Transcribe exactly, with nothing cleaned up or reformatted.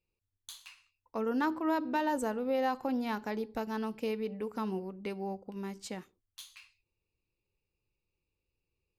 Olunaku lwa bbalaza lubeerako nnyo akalippagano k'ebidduka mu budde bw'okumakya.